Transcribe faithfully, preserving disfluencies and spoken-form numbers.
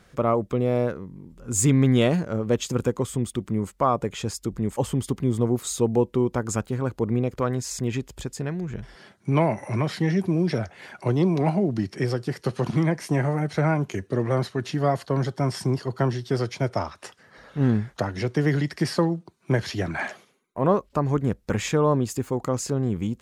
Vypadá úplně zimně, ve čtvrtek osm stupňů, v pátek šest stupňů, v osm stupňů znovu v sobotu, tak za těchto podmínek to ani sněžit přeci nemůže. No, ono sněžit může. Oni mohou být i za těchto podmínek sněhové přehánky. Problém spočívá v tom, že ten sníh okamžitě začne tát. Hmm. Takže ty vyhlídky jsou nepříjemné. Ono tam hodně pršelo, místy foukal silný vítr,